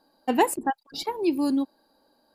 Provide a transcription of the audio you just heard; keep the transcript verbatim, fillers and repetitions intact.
Ça va, c'est pas trop cher niveau nourriture?